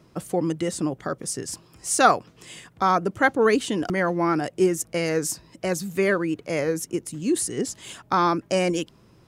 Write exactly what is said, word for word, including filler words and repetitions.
for medicinal purposes. So uh, the preparation of marijuana is as as varied as its uses, um, and it